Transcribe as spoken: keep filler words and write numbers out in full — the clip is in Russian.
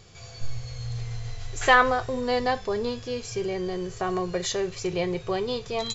самое умное на планете вселенной на самой большой вселенной планете